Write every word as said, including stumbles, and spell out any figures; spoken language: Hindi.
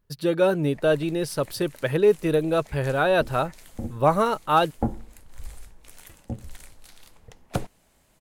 जिस जगह नेताजी ने सबसे पहले तिरंगा फहराया था, वहाँ आज